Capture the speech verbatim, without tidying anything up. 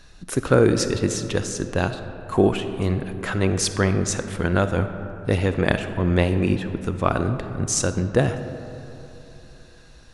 At the close, it is suggested that, caught in a cunning spring set for another, they have met or may meet with a violent and sudden death.